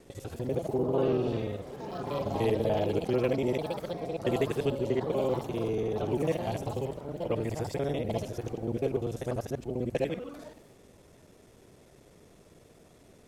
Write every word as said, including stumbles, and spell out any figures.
sebenarnya full della l'organizzazione che l'Unione ha stato l'organizzazione e il settore comunitario, cosa sta facendo il comunitario